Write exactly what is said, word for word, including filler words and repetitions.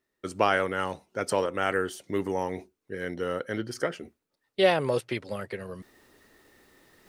his bio now. That's all that matters. Move along and uh, end a discussion. Yeah, most people aren't going to remember.